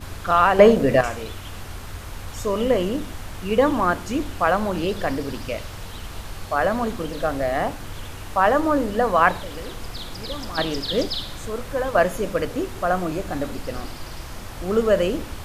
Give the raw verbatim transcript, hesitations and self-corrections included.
காலை விடாதே. சொல்லை இடம் மாற்றி பழமொழியை கண்டுபிடிக்க. பழமொழி கொடுத்துருக்காங்க. பழமொழி உள்ள வார்த்தைகள் இடம் மாறி இருக்கு. சொற்களை வரிசைப்படுத்தி பழமொழியை கண்டுபிடிக்கணும். உழுவதை